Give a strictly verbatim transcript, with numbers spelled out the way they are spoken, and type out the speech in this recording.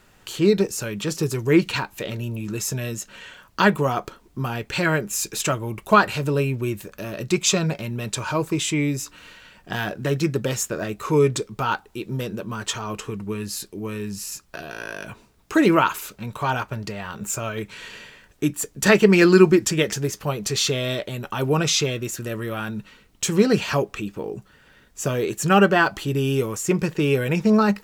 kid. So just as a recap for any new listeners, I grew up, my parents struggled quite heavily with uh, addiction and mental health issues. Uh, they did the best that they could, but it meant that my childhood was was uh, pretty rough and quite up and down. So it's taken me a little bit to get to this point to share, and I want to share this with everyone to really help people. So it's not about pity or sympathy or anything like